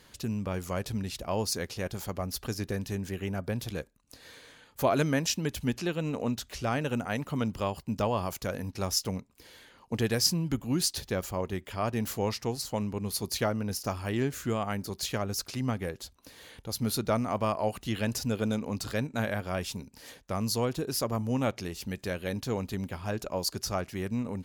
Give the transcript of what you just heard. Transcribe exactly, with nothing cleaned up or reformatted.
bei weitem nicht aus, erklärte Verbandspräsidentin Verena Bentele. Vor allem Menschen mit mittleren und kleineren Einkommen brauchten dauerhafte Entlastung. Unterdessen begrüßt der V D K den Vorstoß von Bundessozialminister Heil für ein soziales Klimageld. Das müsse dann aber auch die Rentnerinnen und Rentner erreichen. Dann sollte es aber monatlich mit der Rente und dem Gehalt ausgezahlt werden und